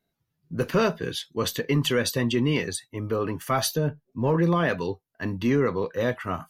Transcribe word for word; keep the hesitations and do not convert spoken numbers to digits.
The purpose was to interest engineers in building faster, more reliable and durable aircraft.